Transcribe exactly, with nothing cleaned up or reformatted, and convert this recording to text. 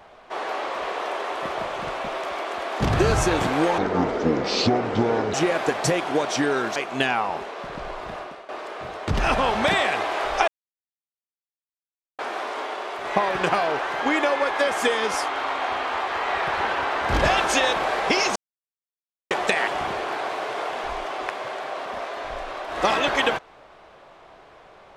This is wonderful. Sometimes you have to take what's yours right now. Oh, man. I... Oh, no. We know what this is. That's it. He's at that. Oh, look at the...